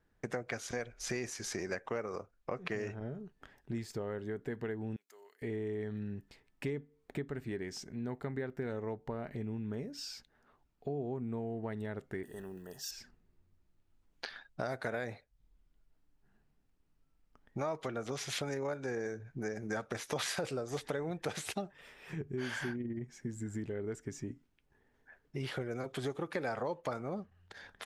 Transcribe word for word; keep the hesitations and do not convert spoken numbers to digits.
¿Qué tengo que hacer? Sí, sí, sí, de acuerdo. Ok. Ajá. Listo, a ver, yo te pregunto, em, ¿qué, qué prefieres? ¿No cambiarte la ropa en un mes o no bañarte en un mes? Ah, caray. No, pues las dos son igual de, de, de apestosas, las dos preguntas, ¿no? Eh, sí, sí, sí, sí, la verdad es que sí. Híjole, no, pues yo creo que la ropa, ¿no?